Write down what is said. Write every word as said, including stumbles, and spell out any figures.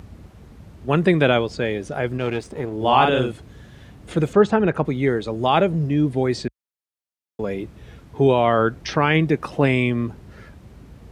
One thing that I will say is I've noticed a lot of, for the first time in a couple of years, a lot of new voices who are trying to claim